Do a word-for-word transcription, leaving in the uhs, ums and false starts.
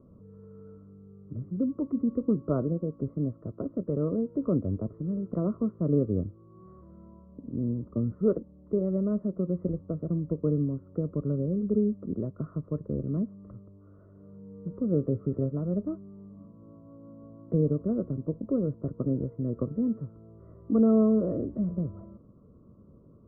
Me siento un poquitito culpable de que se me escapase, pero estoy contenta. Al final el trabajo salió bien. Con suerte, además, a todos se les pasará un poco el mosqueo por lo de Eldrick y la caja fuerte del maestro. No puedo decirles la verdad. Pero claro, tampoco puedo estar con ellos si no hay confianza. Bueno, eh, da igual.